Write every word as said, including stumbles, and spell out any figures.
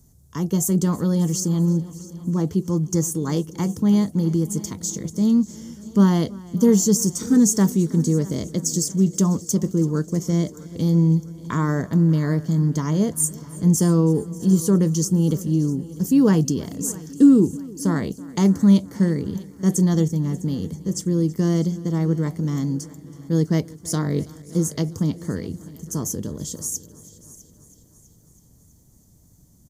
I guess I don't really understand why people dislike eggplant. Maybe it's a texture thing, but there's just a ton of stuff you can do with it. It's just we don't typically work with it in our American diets, and so you sort of just need a few a few ideas. Ooh, sorry, eggplant curry. That's another thing I've made that's really good that I would recommend. Really quick, sorry, is eggplant curry. It's also delicious.